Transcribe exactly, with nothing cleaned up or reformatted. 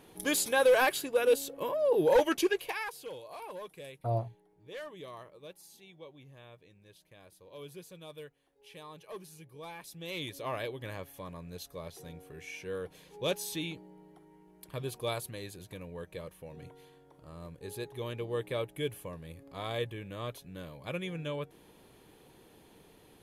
This nether actually led us, oh, over to the castle. Oh, okay. Oh. There we are. Let's see what we have in this castle. Oh, is this another challenge? Oh, this is a glass maze. All right, we're going to have fun on this glass thing for sure. Let's see how this glass maze is going to work out for me. Um, is it going to work out good for me? I do not know. I don't even know what...